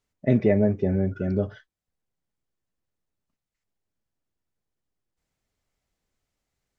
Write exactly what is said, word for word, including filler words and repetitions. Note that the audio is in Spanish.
Entiendo, entiendo, entiendo.